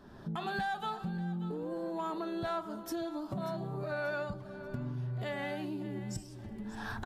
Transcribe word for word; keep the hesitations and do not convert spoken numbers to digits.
I'm a lover, ooh, I'm a lover to the whole world. Hey.